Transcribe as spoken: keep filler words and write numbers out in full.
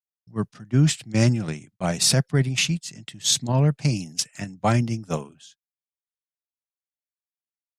were produced manually by separating sheets into smaller panes and binding those.